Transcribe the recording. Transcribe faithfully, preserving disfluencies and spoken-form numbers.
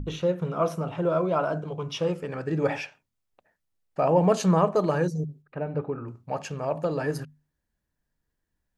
مش شايف ان ارسنال حلو قوي على قد ما كنت شايف ان مدريد وحشه. فهو ماتش النهارده اللي هيظهر الكلام ده كله، ماتش النهارده اللي هيظهر.